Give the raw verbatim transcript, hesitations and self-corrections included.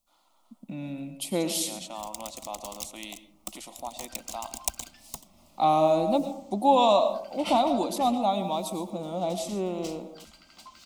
嗯，确实。上乱七八糟的，所以就是花销有点大。啊、那不过我感觉我上这打羽毛球可能还是